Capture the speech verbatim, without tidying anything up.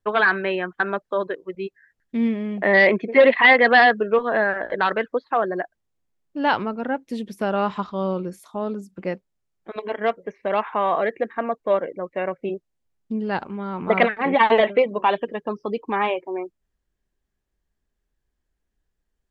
اللغة العامية محمد صادق ودي. امم آه، انتي بتقري حاجة بقى باللغة آه، العربية الفصحى ولا لا؟ لا، ما جربتش بصراحة، خالص خالص بجد. انا جربت الصراحة، قريت لمحمد طارق لو تعرفيه. لا، ما ما ده كان عندي اعرفوش. على الفيسبوك على فكرة، كان صديق معايا كمان.